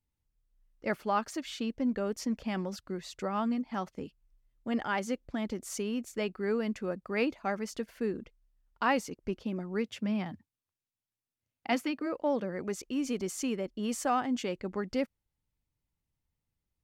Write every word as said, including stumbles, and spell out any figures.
Their flocks of sheep and goats and camels grew strong and healthy. When Isaac planted seeds, they grew into a great harvest of food. Isaac became a rich man. As they grew older, it was easy to see that Esau and Jacob were different.